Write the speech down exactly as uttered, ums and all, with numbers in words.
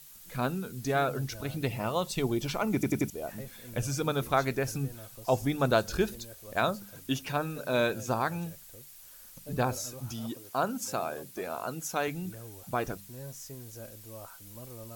kann der entsprechende Herr theoretisch angesetzt werden. Es ist immer eine Frage dessen, auf wen man da trifft. Ja? Ich kann äh, sagen, dass die Anzahl der Anzeigen weiter